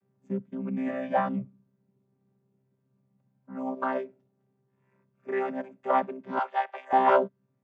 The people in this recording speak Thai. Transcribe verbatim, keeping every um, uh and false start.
สืบอยู่เหนือยังรู้ไหมเรื่องนั้นกลายเป็นข่าวใหญ่ไปแล้ว